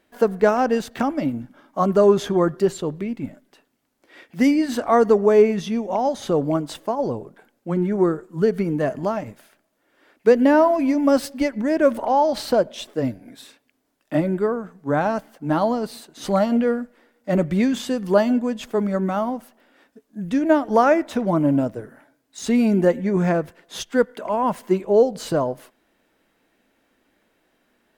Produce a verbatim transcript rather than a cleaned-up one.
of God is coming on those who are disobedient. These are the ways you also once followed when you were living that life. But now you must get rid of all such things: anger, wrath, malice, slander, and abusive language from your mouth. Do not lie to one another, seeing that you have stripped off the old self